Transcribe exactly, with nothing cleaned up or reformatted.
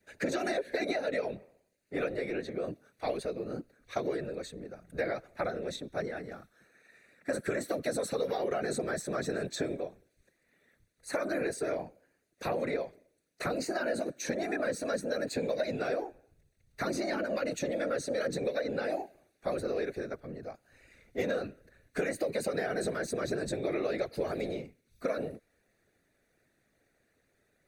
그 전에 회개하렴. 이런 얘기를 지금 바울 사도는 하고 있는 것입니다. 내가 바라는 건 심판이 아니야. 그래서 그리스도께서 사도 바울 안에서 말씀하시는 증거. 사람들이 그랬어요. 바울이요, 당신 안에서 주님이 말씀하신다는 증거가 있나요? 당신이 하는 말이 주님의 말씀이라는 증거가 있나요? 바울 사도가 이렇게 대답합니다. 이는 그리스도께서 내 안에서 말씀하시는 증거를 너희가 구함이니. 그런